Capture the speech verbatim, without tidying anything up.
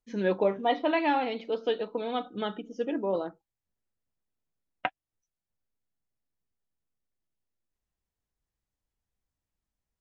isso no meu corpo, mas foi legal. A gente gostou. Eu comi uma, uma pizza super boa lá.